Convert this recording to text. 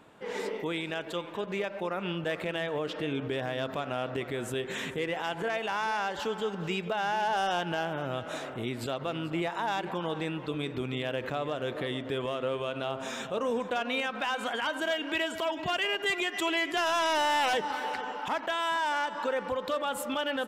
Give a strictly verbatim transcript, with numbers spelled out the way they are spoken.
কই না চক্ষু দিয়া কোরআন দেখে নাই, অশ্লীল বেহায়াপনা দেখেছে। এর আজরাইল আর সুযোগ দিবা না, এই জবান দিয়া আর কোনোদিন তুমি দুনিয়ার খাবার খাইতে পারবা না। রুহটা নিয়ে আজরাইল ফেরেশতা উপরের দিকে চলে যায়। হঠাৎ করে প্রথম আসমানে